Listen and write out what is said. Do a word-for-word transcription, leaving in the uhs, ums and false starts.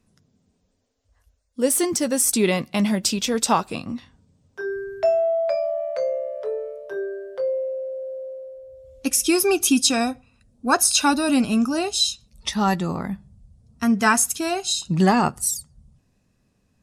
Listen to the student and her teacher talking. Excuse me, teacher. What's chador in English? Chador. And dastkesh? Gloves.